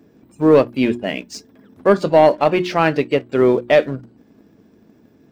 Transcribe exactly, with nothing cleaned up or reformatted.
through a few things. First of all, I'll be trying to get through every